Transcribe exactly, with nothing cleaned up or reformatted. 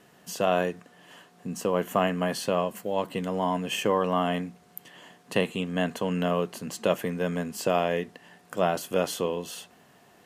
side, and so I'd find myself walking along the shoreline, taking mental notes and stuffing them inside glass vessels.